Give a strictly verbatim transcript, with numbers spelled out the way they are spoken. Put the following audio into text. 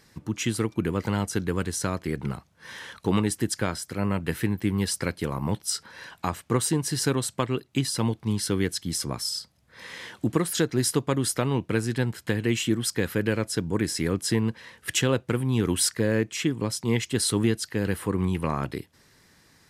Puči z roku devatenáct set devadesát jedna. Komunistická strana definitivně ztratila moc a v prosinci se rozpadl i samotný Sovětský svaz. Uprostřed listopadu stanul prezident tehdejší Ruské federace Boris Jelcin v čele první ruské či vlastně ještě sovětské reformní vlády.